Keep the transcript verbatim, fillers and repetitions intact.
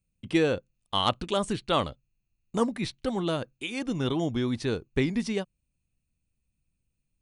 എനിക്ക് art class ഇഷ്ടാണ്. നമുക്ക് ഇഷ്ടമുള്ള ഏത് നിറവും ഉപയോഗിച്ച് പെയിന്റ് ചെയ്യാം.